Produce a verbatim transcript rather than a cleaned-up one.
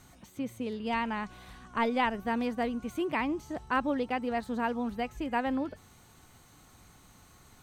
siciliana al llarg de més de vint-i-cinc anys, ha publicat diversos àlbums d'èxit, ha venut